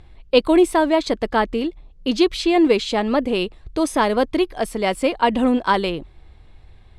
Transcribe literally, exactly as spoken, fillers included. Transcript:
एकोणिसाव्या शतकातील इजिप्शियन वेश्यांमध्ये तो सार्वत्रिक असल्याचे आढळून आले.